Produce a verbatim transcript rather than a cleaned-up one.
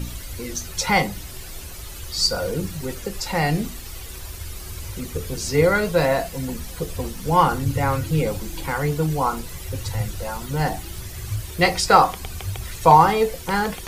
is ten. So with the ten, we put the zero there and we put the one down here. We carry the one, the ten down there. Next up, five and